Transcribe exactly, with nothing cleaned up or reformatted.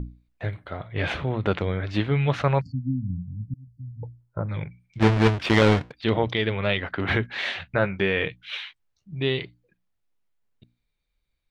なんか、いや、そうだと思います。自分もその次に、あの、全然違う情報系でもない学部なんで、で、